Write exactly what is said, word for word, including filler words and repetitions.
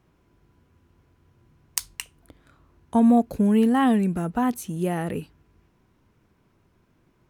Ọmọkùnrin láàrin bàbá àti ìyá rẹ̀.